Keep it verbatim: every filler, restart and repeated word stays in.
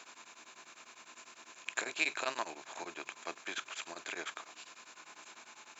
какие каналы входят в подписку смотрешка